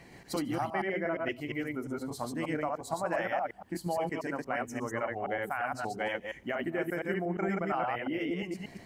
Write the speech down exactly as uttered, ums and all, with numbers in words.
सो so, यहाँ पे भी अगर आप देखेंगे इस बिजनेस को समझेंगे तो आपको समझ आएगा कि स्मॉल किचन अप्लायंसेस वगैरह हो गए, फैंस हो गए, या फिर जैसे मोटर ही बना रहे हैं, ये